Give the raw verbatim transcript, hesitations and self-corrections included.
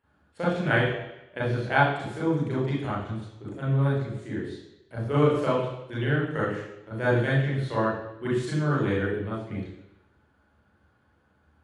Such a night as is apt to fill the guilty conscience with unrelenting fears, as though it felt the near approach of that avenging sword which sooner or later it must meet.